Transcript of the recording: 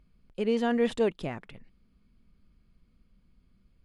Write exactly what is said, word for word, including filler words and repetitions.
It is understood, Captain.